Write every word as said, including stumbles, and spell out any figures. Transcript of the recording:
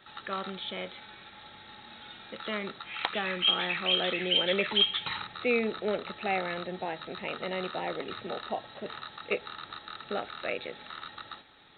garden shed. But don't go and buy a whole load of new one. And if you do want to play around and buy some paint, then only buy a really small pot, because it lasts ages.